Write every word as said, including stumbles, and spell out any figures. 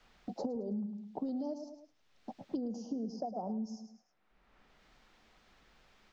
Tywyn, Gwynedd, Rhys Evans.